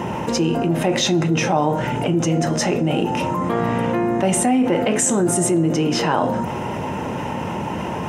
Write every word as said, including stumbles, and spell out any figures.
infection control and dental technique. They say that excellence is in the detail.